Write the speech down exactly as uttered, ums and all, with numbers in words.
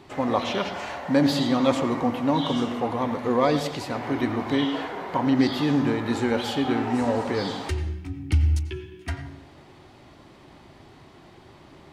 font de la recherche, même s'il y en a sur le continent, comme le programme Arise, qui s'est un peu développé par mimétisme des E R C de l'Union européenne.